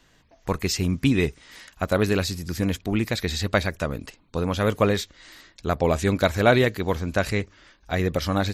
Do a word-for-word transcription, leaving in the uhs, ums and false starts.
porque se impide a través de las instituciones públicas que se sepa exactamente. Podemos saber cuál es la población carcelaria, qué porcentaje hay de personas